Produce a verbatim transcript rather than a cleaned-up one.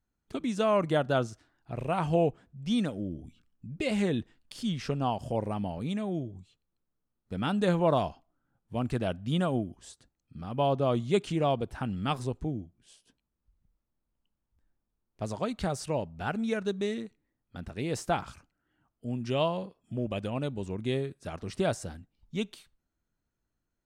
تو بیزار گرد از ره و دین اوی، بهل کیش و ناخرم آیین اوی. به من ده ورا وان که در دین اوست، مبادا یکی را به تن مغز و پوست. پس آقای کسری برمیگرده به منطقه استخر. اونجا موبدان بزرگ زرتشتی هستن. یک